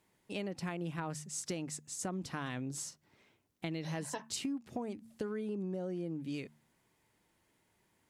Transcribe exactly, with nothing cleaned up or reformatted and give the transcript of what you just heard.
in a tiny house stinks sometimes, and it has two point three million views.